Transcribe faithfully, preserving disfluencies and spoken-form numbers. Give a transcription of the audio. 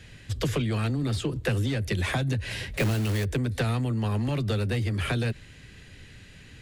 الطفل يعانون سوء تغذية الحاد، كما أنه يتم التعامل مع مرضى لديهم حالات